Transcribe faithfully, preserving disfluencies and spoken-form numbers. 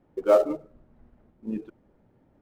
forgotten. You need to